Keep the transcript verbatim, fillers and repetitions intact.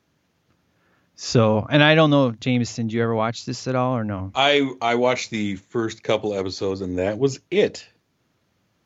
So, and I don't know, Jameson, did you ever watch this at all or no? I, I watched the first couple episodes and that was it.